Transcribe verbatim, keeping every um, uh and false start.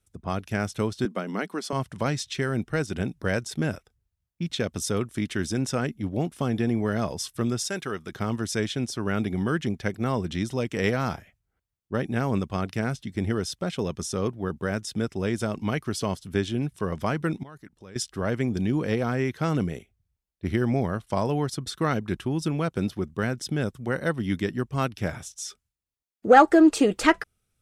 the podcast hosted by Microsoft Vice Chair and President Brad Smith. Each episode features insight you won't find anywhere else from the center of the conversation surrounding emerging technologies like A I. Right now on the podcast, you can hear a special episode where Brad Smith lays out Microsoft's vision for a vibrant marketplace driving the new A I economy. To hear more, follow or subscribe to Tools and Weapons with Brad Smith wherever you get your podcasts. Welcome to Tech